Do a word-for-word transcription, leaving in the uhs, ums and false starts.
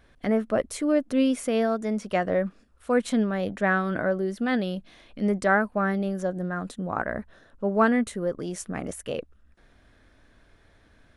and if but two or three sailed in together, fortune might drown or lose many in the dark windings of the mountain water, but one or two at least might escape.